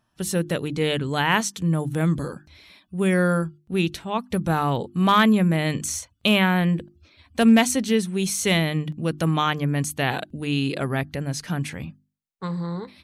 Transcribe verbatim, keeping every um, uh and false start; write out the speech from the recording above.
episode that we did last November, where we talked about monuments and the messages we send with the monuments that we erect in this country. Mm-hmm.